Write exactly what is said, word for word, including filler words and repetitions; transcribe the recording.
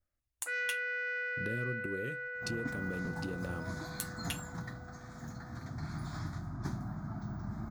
Dero dwe tye ka menyo dye nam.